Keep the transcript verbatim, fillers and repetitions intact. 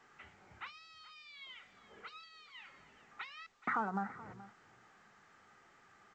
好了吗？